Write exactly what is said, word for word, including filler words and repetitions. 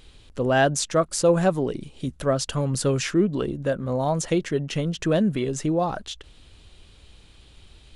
The lad struck so heavily, he thrust home so shrewdly, that Milon's hatred changed to envy as he watched.